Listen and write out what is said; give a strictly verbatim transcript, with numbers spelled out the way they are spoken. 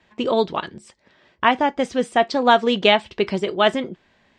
the old ones. I thought this was such a lovely gift because it wasn't